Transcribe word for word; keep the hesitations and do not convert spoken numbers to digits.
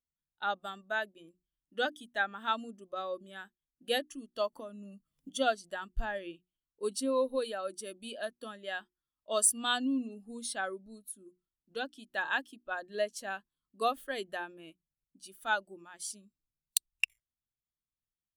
Alban Bagbin, Dókítà Mahamudu Bawumia, Gertrude Tokonu, George Dampare, Ojehohoya Ojebi Etonlia, Osmanu Nuhu Sharubutu, Dókítà Akipad Lecha, Godfrey Dame, Jifagu Machine.